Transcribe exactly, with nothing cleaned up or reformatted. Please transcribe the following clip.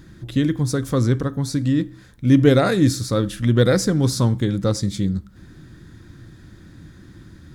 o que ele consegue fazer pra conseguir liberar isso, sabe? Tipo, liberar essa emoção que ele tá sentindo.